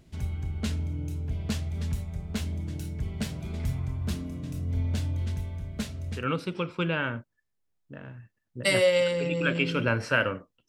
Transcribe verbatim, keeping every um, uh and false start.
Pero no sé cuál fue la, la, la- la película que ellos Eh, lanzaron.